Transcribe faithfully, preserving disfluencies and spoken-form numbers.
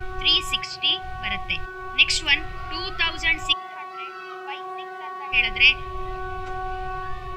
Three sixty ಬರುತ್ತೆ. Next one two thousand six hundred by six ಅಂತ ಹೇಳಿದ್ರೆ